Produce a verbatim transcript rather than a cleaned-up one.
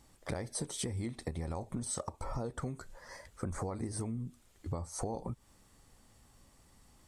Gleichzeitig erhielt er die Erlaubnis zur Abhaltung von Vorlesungen über Vor- und